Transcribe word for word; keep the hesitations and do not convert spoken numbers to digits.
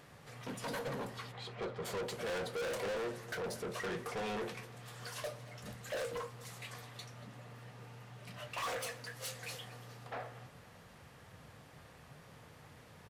Just put the filter pads back in once they're pretty clean.